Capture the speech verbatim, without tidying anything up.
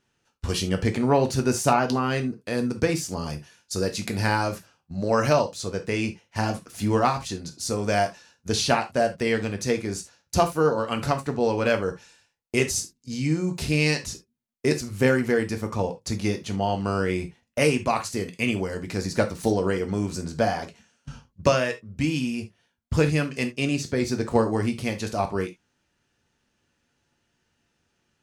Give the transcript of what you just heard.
pushing a pick and roll to the sideline and the baseline so that you can have more help, so that they have fewer options, so that the shot that they are going to take is tougher or uncomfortable or whatever. It's you can't, it's very, very difficult to get Jamal Murray, A, boxed in anywhere because he's got the full array of moves in his bag, but B, put him in any space of the court where he can't just operate